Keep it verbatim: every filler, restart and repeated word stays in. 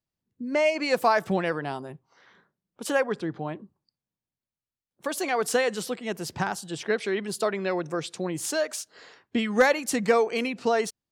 maybe a five-point every now and then. But today we're three-point. First thing I would say, just looking at this passage of Scripture, even starting there with verse twenty-six, be ready to go any place